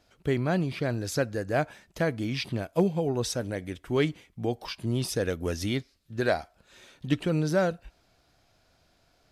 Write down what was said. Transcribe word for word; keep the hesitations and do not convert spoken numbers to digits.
پەیمانیشان لەسەردەدا تا گەیشتنە ئەو هەوڵە سەرنەگرتووەی بۆ کوشتنی سەرۆکوەزیر درا. دکتۆر نزار